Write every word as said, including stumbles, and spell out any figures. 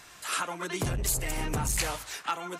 I don't really understand myself. I don't really